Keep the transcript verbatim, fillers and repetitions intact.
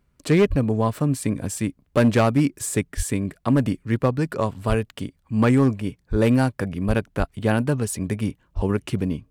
ꯆꯌꯦꯠꯅꯕ ꯋꯥꯐꯝꯁꯤꯡ ꯑꯁꯤ ꯄꯟꯖꯥꯕꯤ ꯁꯤꯈꯁꯤꯡ ꯑꯃꯗꯤ ꯔꯤꯄꯕ꯭ꯂꯤꯛ ꯑꯣꯐ ꯚꯥꯔꯠꯀꯤ ꯃꯌꯣꯜꯒꯤ ꯂꯩꯉꯥꯛꯀꯒꯤ ꯃꯔꯛꯇ ꯌꯥꯅꯗꯕꯁꯤꯡꯗꯒꯤ ꯍꯧꯔꯛꯈꯤꯕꯅꯤ꯫